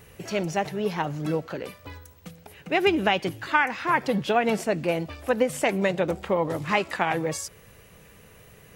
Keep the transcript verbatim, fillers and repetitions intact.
items that we have locally. We have invited Carl Hart to join us again for this segment of the program. Hi, Carl.